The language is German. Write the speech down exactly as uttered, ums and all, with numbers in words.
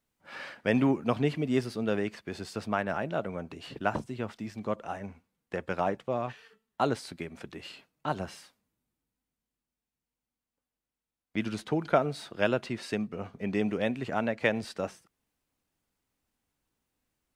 Wenn du noch nicht mit Jesus unterwegs bist, ist das meine Einladung an dich. Lass dich auf diesen Gott ein, der bereit war, alles zu geben für dich. Alles. Wie du das tun kannst, relativ simpel, indem du endlich anerkennst, dass